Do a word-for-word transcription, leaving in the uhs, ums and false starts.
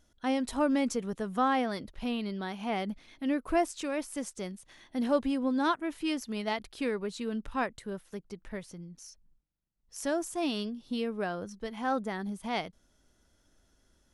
I am tormented with a violent pain in my head, and request your assistance, and hope you will not refuse me that cure which you impart to afflicted persons." So saying, he arose, but held down his head.